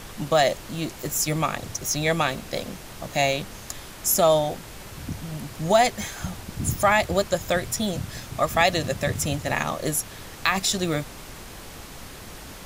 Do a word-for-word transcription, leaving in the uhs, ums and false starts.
but you it's your mind. It's in your mind thing, okay? So what Friday, what the thirteenth or Friday the thirteenth now is actually re